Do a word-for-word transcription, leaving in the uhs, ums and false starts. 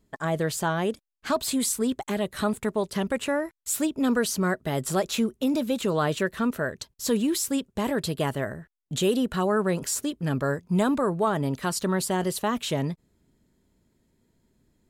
either side helps you sleep at a comfortable temperature. Sleep Number Smart Beds let you individualize your comfort so you sleep better together. J D Power ranks Sleep Number number one in customer satisfaction